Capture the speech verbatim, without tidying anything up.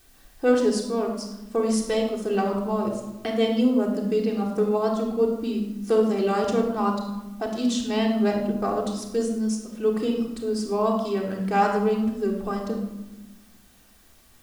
heard his words, for he spake with a loud voice, and they knew what the bidding of the Warduke would be, though they loitered not, but each man went about his business of looking to his war gear and gathering to the appointed